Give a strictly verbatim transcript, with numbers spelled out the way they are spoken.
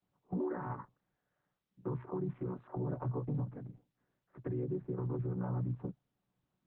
Hurá! Do školy šiel skôr ako inokedy. V triede si rozložil na lavice.